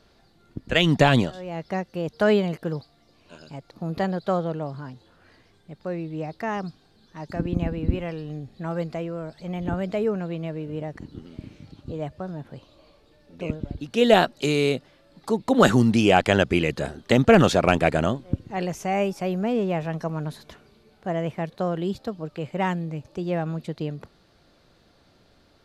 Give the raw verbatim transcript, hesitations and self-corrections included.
treinta años. Estoy acá, que estoy en el club, Ajá. juntando todos los años. Después viví acá, acá vine a vivir el noventa y uno, en el noventa y uno vine a vivir acá. Y después me fui. ¿Y qué la, eh, cómo es un día acá en la pileta? Temprano se arranca acá, ¿no? A las seis, seis y media ya arrancamos nosotros, para dejar todo listo porque es grande, te lleva mucho tiempo.